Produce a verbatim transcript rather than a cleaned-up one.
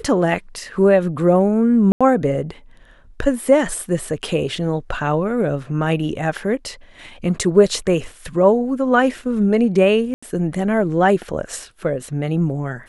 intellect who have grown morbid possess this occasional power of mighty effort, into which they throw the life of many days and then are lifeless for as many more.